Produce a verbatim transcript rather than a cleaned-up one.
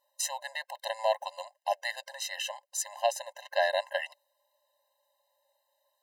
അശോകന്റെ പുത്രന്മാർക്കൊന്നും അദ്ദേഹത്തിന് ശേഷം സിംഹാസനത്തിൽ കയറാൻ കഴിഞ്ഞു.